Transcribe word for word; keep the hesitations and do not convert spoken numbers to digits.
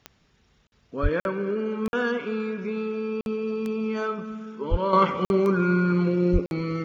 ويومئذ يفرح المؤمنون